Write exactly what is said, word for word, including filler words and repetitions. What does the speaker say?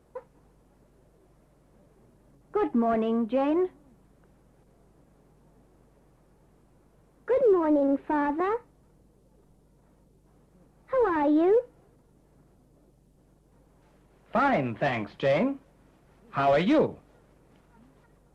Good morning, Jane. Good morning, Father. How are you? Fine, thanks, Jane. How are you?